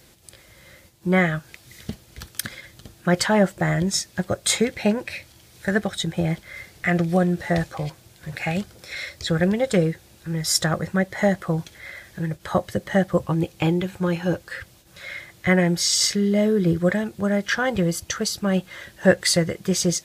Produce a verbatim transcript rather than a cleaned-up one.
Now, my tie-off bands, I've got two pink for the bottom here and one purple, okay? So what I'm going to do, I'm going to start with my purple. I'm going to pop the purple on the end of my hook, and I'm slowly, what I what I try and do is twist my hook so that this is